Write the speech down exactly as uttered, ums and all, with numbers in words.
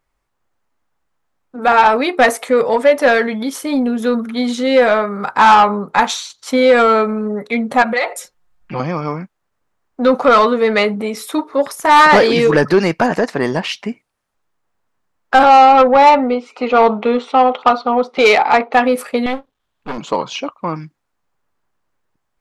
Bah oui, parce que en fait, euh, le lycée, il nous obligeait euh, à euh, acheter euh, une tablette. Ouais, ouais, ouais. Donc, euh, on devait mettre des sous pour ça. Attends, ils Et vous la donnaient pas la tablette, fallait l'acheter. euh, ouais, mais c'était genre deux cents, trois cents euros. C'était à tarif réduit. Non, ça reste cher quand même.